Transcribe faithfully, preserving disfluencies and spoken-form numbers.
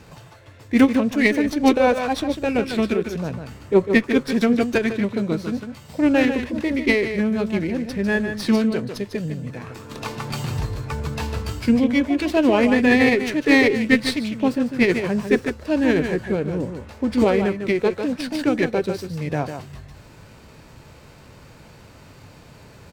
비록 당초 예상치보다 사십억 달러 줄어들었지만 역대급 재정 적자를 기록한 것은 코로나십구 팬데믹에 대응하기 위한 재난 지원 정책 때문입니다. 중국이 호주산 와인에 대해 최대 이백십이 퍼센트의 관세 끝판을 발표한 후 호주 와인업계가 큰 충격에 빠졌습니다.